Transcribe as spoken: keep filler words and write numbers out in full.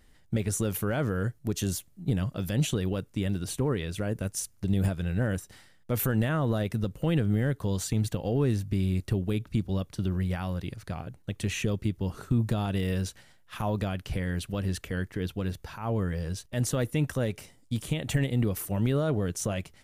make us live forever, which is, you know, eventually what the end of the story is, right? That's the new heaven and earth. But for now, like the point of miracles seems to always be to wake people up to the reality of God, like to show people who God is, how God cares, what his character is, what his power is. And so I think like you can't turn it into a formula where it's like,